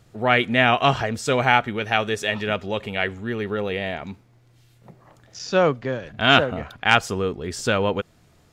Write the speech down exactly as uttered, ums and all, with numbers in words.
right now. Oh, I'm so happy with how this ended up looking. I really, really am. So good. Uh-huh. So good. Absolutely. So what? Uh,